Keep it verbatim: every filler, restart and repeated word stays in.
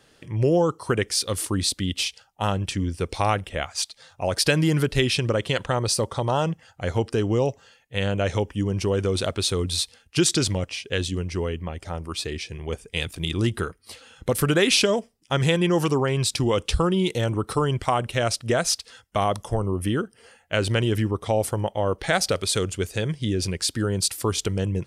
more critics of free speech onto the podcast. I'll extend the invitation, but I can't promise they'll come on. I hope they will. And I hope you enjoy those episodes just as much as you enjoyed my conversation with Anthony Leaker. But for today's show, I'm handing over the reins to attorney and recurring podcast guest, Bob Kornrevier. As many of you recall from our past episodes with him, he is an experienced First Amendment